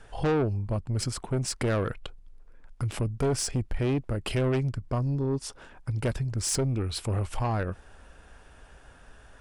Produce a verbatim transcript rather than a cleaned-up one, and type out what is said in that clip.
home but Missus Quint's garret, and for this he paid by carrying the bundles and getting the cinders for her fire.